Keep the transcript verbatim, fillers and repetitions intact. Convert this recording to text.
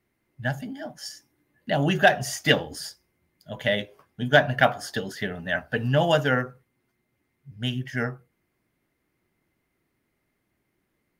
Nothing else. Now, we've gotten stills, okay? We've gotten a couple stills here and there, but no other major